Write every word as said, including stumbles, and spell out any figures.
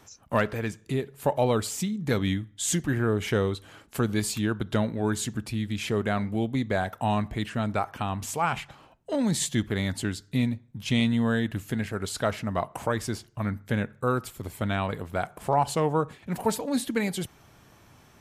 All right, that is it for all our C W superhero shows for this year. But don't worry, Super T V Showdown will be back on patreon.com slash Only Stupid Answers in January to finish our discussion about Crisis on Infinite Earths for the finale of that crossover. And of course, the Only Stupid Answers